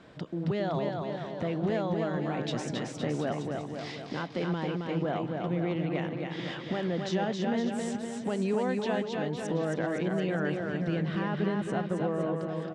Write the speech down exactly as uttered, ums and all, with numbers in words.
will, will. They will learn righteousness. They will. Not they might, they will. Let me read it again. When the judgments, when your judgments, Lord, are in the earth, the inhabitants of the world